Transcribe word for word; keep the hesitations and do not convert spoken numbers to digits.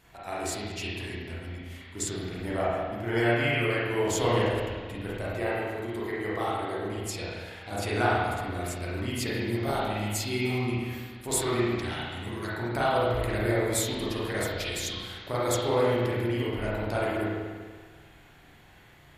alle sedici e trenta, quindi questo mi premeva, mi premeva dirlo, ecco, Sonia per tutti, per tanti anni ho creduto che mio padre da Gorizia, anzi è là a firmarsi da Gorizia, che mio padre, gli zii e i nonni fossero dei bugiardi, non lo raccontavano perché l'avevano vissuto ciò che era successo. Quando a scuola io intervenivo per raccontare quello